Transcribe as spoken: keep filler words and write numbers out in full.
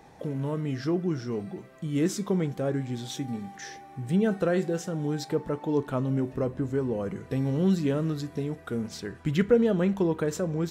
com o nome Jogo Jogo, e esse comentário diz o seguinte: vim atrás dessa música pra colocar no meu próprio velório. Tenho onze anos e tenho câncer. Pedi pra minha mãe colocar essa música